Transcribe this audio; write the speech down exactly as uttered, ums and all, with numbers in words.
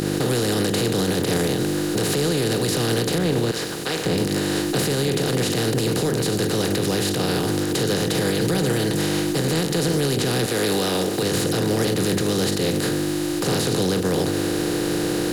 really on the table in Aetarian. The failure that we saw in Aetarian was, I think, a failure to understand the importance of the collective lifestyle to the Aetarian brethren, and that doesn't really jive very well with a more individualistic, classical liberal